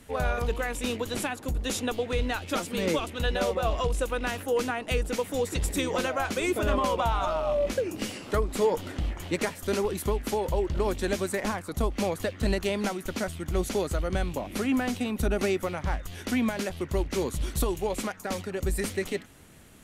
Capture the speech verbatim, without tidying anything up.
Well, the crime scene was a science competition that we're not. Trust me, pass me the Nobel. oh seven nine four nine eight zero four six two on the rap me for the mobile. Don't talk. Your gas don't know what he spoke for. Oh Lord, your levels ain't high, so talk more. Stepped in the game, now he's depressed with low scores. I remember, three man came to the rave on a hype. Three man left with broke jaws. So raw, Smackdown couldn't resist the kid.